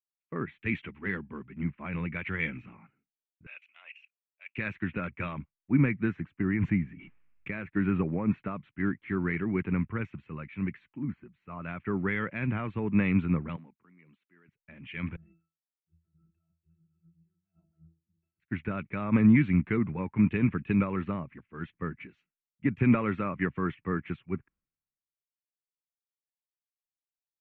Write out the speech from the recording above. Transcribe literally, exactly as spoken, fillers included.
First taste of rare bourbon you finally got your hands on. That's nice. At Caskers dot com, we make this experience easy. Caskers is a one-stop spirit curator with an impressive selection of exclusive, sought-after, rare, and household names in the realm of premium spirits and champagne. Caskers dot com and using code welcome ten for ten dollars off your first purchase. Get ten dollars off your first purchase with